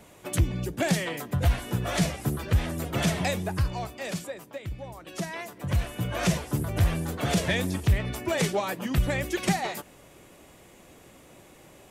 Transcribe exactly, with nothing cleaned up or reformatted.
to Japan. That's the best, that's the best. And the I R S says they want to chat. That's the best, that's the best. And you can't explain why you claimed your cat.